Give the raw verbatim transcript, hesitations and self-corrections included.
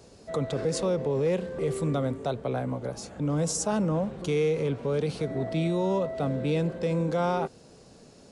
El contrapeso de poder es fundamental para la democracia. No es sano que el Poder Ejecutivo también tenga